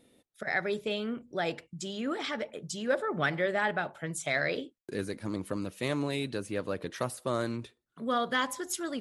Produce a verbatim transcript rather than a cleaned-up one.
for everything. Like, do you have, do you ever wonder that about Prince Harry? Is it coming from the family? Does he have like a trust fund? Well, that's what's really